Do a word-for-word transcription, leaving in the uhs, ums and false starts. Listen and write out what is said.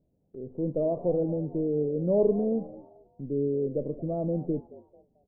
Eh, fue un trabajo realmente enorme de, de aproximadamente